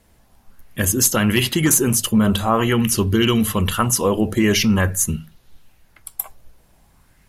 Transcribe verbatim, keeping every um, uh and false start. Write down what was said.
Es ist ein wichtiges Instrumentarium zur Bildung von transeuropäischen Netzen.